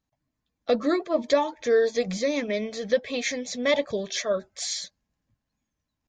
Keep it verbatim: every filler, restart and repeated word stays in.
A group of doctors examined the patient's medical charts.